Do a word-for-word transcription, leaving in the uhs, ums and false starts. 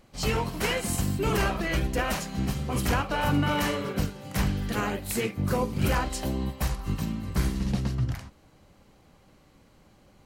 Sjochvis, nu hab ich dat, und plapper mal dreißig Kopf glatt.